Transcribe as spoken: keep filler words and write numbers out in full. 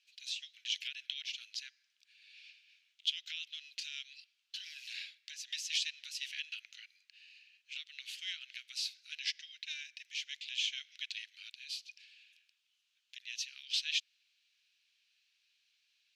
dass Jugendliche gerade in Deutschland sehr zurückhaltend und ähm, pessimistisch sind, was sie verändern können. Ich habe noch früher angegeben, was eine Studie, die mich wirklich äh, umgetrieben hat, ist, bin jetzt ja auch sechzehn.